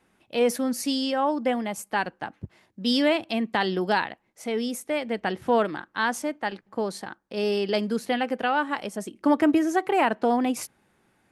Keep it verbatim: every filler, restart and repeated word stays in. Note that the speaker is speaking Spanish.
Es un C E O de una startup, vive en tal lugar, se viste de tal forma, hace tal cosa, eh, la industria en la que trabaja es así. Como que empiezas a crear toda una historia